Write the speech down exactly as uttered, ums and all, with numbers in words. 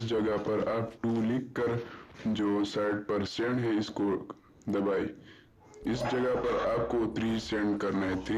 जगह पर आप टू लिखकर जो साठ परसेंट है इसको दबाए। इस जगह पर आपको थ्री सेंड करना है। थ्री